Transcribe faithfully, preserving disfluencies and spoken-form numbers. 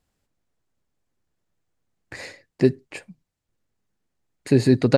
De hecho, sí, sí, total.